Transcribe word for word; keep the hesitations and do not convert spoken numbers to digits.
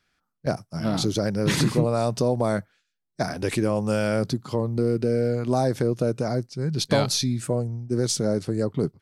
Ja, nou ja, ja. Zo zijn er natuurlijk wel een aantal. Maar ja, dat je dan uh, natuurlijk gewoon de, de live de hele tijd uit... de stantie ja. van de wedstrijd van jouw club.